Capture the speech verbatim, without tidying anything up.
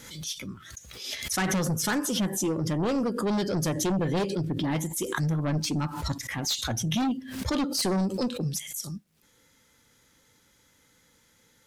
selbstständig gemacht. zwanzig zwanzig hat sie ihr Unternehmen gegründet und seitdem berät und begleitet sie andere beim Thema Podcast-Strategie, Produktion und Umsetzung.